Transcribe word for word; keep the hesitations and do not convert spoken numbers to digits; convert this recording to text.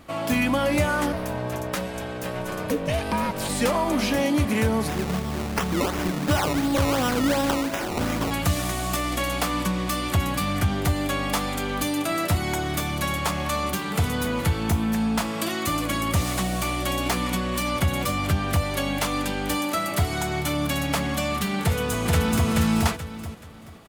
Ты моя, все уже не грезы, да моя.